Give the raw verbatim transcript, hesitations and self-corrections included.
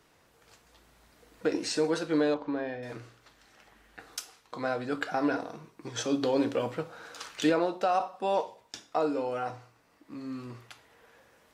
Benissimo, questa più o meno come, come la videocamera, in soldoni proprio. Togliamo il tappo. Allora, mm,